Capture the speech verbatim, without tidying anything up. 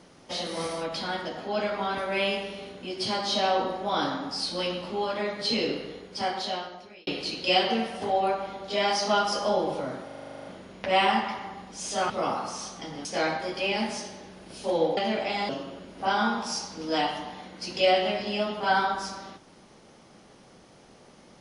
One more time, the quarter Monterey. You touch out one, swing quarter, two, touch out three, together four, jazz box over, back, side, cross, and then start the dance, four, together and bounce, left, together, heel, bounce,